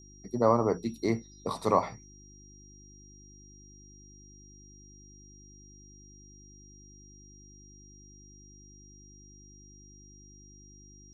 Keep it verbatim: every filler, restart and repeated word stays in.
كده وانا بديك ايه اقتراحي.